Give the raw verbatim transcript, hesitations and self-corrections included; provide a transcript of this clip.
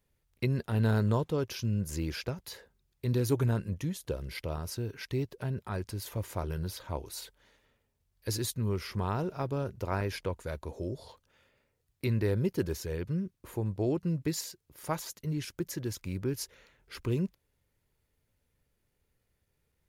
In einer norddeutschen Seestadt, in der sogenannten Düsternstraße, steht ein altes, verfallenes Haus. Es ist nur schmal, aber drei Stockwerke hoch. In der Mitte desselben, vom Boden bis fast in die Spitze des Giebels, springt